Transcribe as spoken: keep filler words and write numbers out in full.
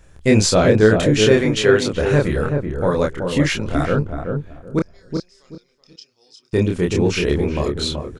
Inside, there are two shaving chairs of the heavier, or electrocution pattern, with individual shaving mugs.